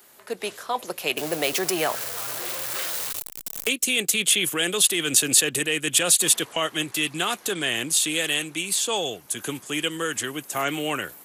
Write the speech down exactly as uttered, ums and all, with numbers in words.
could be complicating the major deal. A T and T Chief Randall Stephenson said today the Justice Department did not demand C N N be sold to complete a merger with Time Warner.